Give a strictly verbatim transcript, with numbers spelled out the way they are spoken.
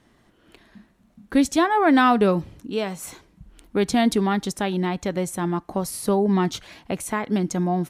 Cristiano Ronaldo, yes, returned to Manchester United this summer caused so much excitement among